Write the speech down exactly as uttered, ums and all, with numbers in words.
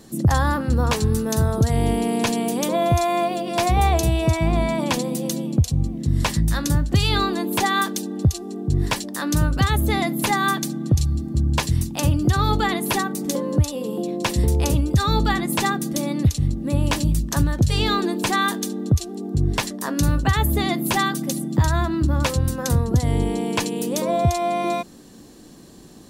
I'm on my way. I'ma be on the top. I'ma rise to the top. Ain't nobody stopping me. Ain't nobody stopping me. I'ma be on the top. I'ma rise to the top, 'cause I'm on my way.